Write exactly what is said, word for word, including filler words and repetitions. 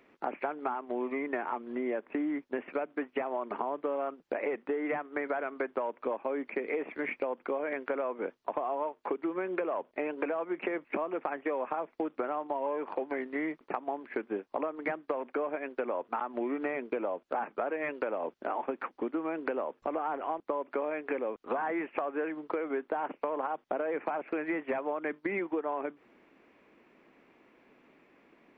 اصلا مأمورین امنیتی نسبت به جوانها دارن و عده‌ای هم میبرن به دادگاه هایی که اسمش دادگاه انقلابه. آقا آقا کدوم انقلاب؟ انقلابی که سال پنجاه و هفت بود به نام آقای خمینی تمام شده. حالا میگن دادگاه انقلاب، مأمورین انقلاب، رهبر انقلاب. آقا کدوم انقلاب؟ حالا الان دادگاه انقلاب رأی صادر میکنه به ده سال حبس برای فرض کنید یه جوان بی گناه